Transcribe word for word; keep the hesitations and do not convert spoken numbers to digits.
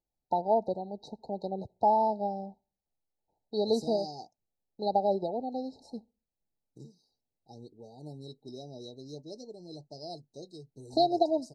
pagó, pero muchos como que no les paga. Y yo le dije, o sea, ¿me la pagáis de buena? Le dije, sí. A mí, bueno, a mí el culiado me había pedido plata, pero me las pagaba al toque. Pero sí, a mí también.